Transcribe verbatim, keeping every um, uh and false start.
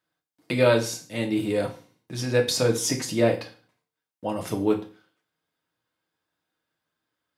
Hey guys, Andy here. This is episode sixty-eight, One Off the Wood.